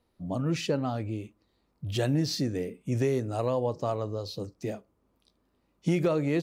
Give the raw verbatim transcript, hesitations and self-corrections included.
ಮನುಷ್ಯನಾಗಿ ಜನಿಸಿದೆ. ಇದೇ ನರಾವತಾರದ ಸತ್ಯ. ಹೀಗಾಗಿ